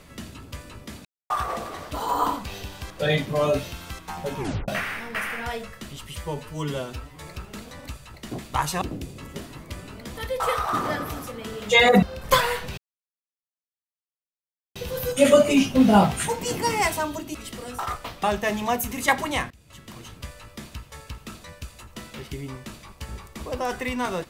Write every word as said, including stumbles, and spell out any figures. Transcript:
Strike was. Strike. Fiś, fiś po pulă. Așa? Dar de ce grăduțele ei? Ce? Ce bă că ești cu da? Un pic aia s-a învârtit, ești prost. Alte animații trecea punea. Ce proști. Așa vine. Bă, da, trei n-a dat.